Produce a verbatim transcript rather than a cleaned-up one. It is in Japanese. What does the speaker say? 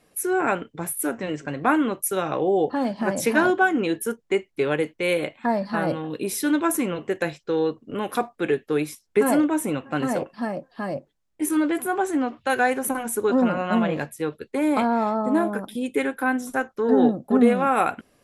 ツアー、バスツアーっていうんですかね、バンのツアーを、はいはいはい。違うバンに移ってって言われて、はいはい。あの、一緒のバスに乗ってた人のカップルと別はい。のバスに乗ったんですよ。はいはいはい。で、その別のバスに乗ったガイドさんがすごいカナうんダなまりうん。が強くて、で、なんかああ、聞いてる感じだと、うんこれうん。は